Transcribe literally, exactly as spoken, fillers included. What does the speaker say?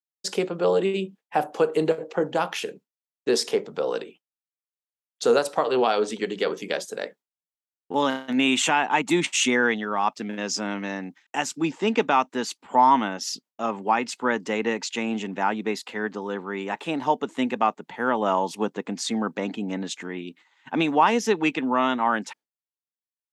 capability have put into production this capability. So that's partly why I was eager to get with you guys today. Well, Anish, I, I do share in your optimism. And as we think about this promise of widespread data exchange and value-based care delivery, I can't help but think about the parallels with the consumer banking industry. I mean, why is it we can run our entire